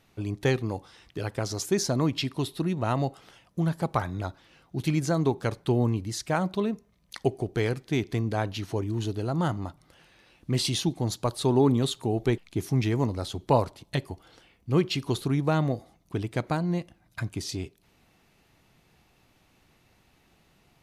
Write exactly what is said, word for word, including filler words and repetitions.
All'interno della casa stessa noi ci costruivamo una capanna utilizzando cartoni di scatole o coperte e tendaggi fuori uso della mamma, messi su con spazzoloni o scope che fungevano da supporti. Ecco, noi ci costruivamo quelle capanne anche se